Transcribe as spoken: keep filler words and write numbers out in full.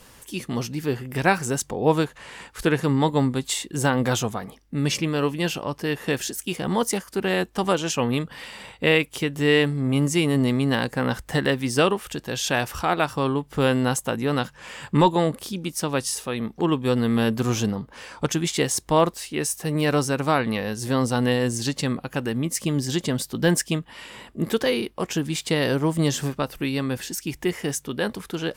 wszystkich możliwych grach zespołowych, w których mogą być zaangażowani. Myślimy również o tych wszystkich emocjach, które towarzyszą im, kiedy między innymi na ekranach telewizorów, czy też w halach lub na stadionach mogą kibicować swoim ulubionym drużynom. Oczywiście sport jest nierozerwalnie związany z życiem akademickim, z życiem studenckim. Tutaj oczywiście również wypatrujemy wszystkich tych studentów, którzy